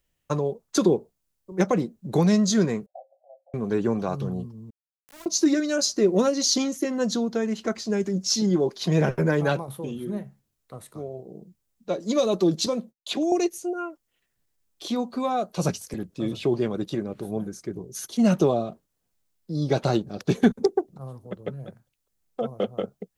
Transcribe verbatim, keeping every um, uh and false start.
あの、ちょっと、やっぱりごねん、じゅうねんので読んだ後に、もう一度読み直して、同じ新鮮な状態で比較しないといちいを決められないなまあそうってですいう。ね。確かに。もうだ今だと一番強烈な記憶は田崎つけるっていう表現はできるなと思うんですけど、好きなとは言い難いなっていう。なるほどね。はいはい。